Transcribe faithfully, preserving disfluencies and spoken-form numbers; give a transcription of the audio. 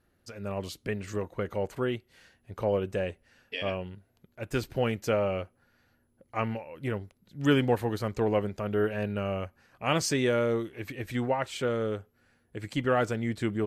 and then I'll just binge real quick all three and call it a day. Yeah. Um, at this point, uh, I'm you know really more focused on Thor: Love and Thunder, and uh, honestly, uh, if if you watch, uh, if you keep your eyes on YouTube, you'll